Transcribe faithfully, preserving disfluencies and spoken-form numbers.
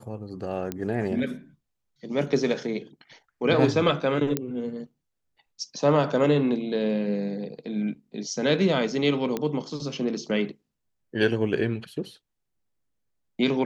خالص، ده جنان يعني. المر- المركز الأخير. ولا جامد. وسمع كمان إن سمع كمان إن ال- ال- السنة دي عايزين يلغوا الهبوط مخصوص عشان الإسماعيلي. يلغوا الايه مخصوص؟ يلغوا